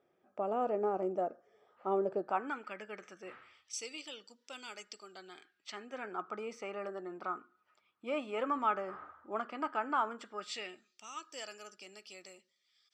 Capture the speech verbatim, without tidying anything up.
பலாரென அறைந்தார். அவனுக்கு கன்னம் கடுகெடுத்தது. செவிகள் குப்பென அடைத்து கொண்டன. சந்திரன் அப்படியே செயலிழந்து நின்றான். ஏய் எரும மாடு, உனக்கு என்ன கண்ணை அவிஞ்சு போச்சு? பார்த்து இறங்குறதுக்கு என்ன கேடு?